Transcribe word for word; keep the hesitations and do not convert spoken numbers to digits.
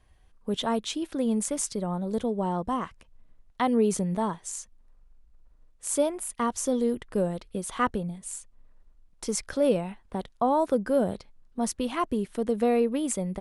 which I chiefly insisted on a little while back, and reasoned thus. Since absolute good is happiness, 'tis clear that all the good must be happy for the very reason